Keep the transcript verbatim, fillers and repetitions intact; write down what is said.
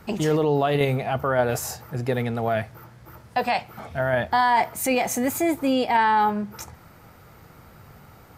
Your little lighting apparatus is getting in the way. Okay. All right. Uh, so yeah, so this is the um,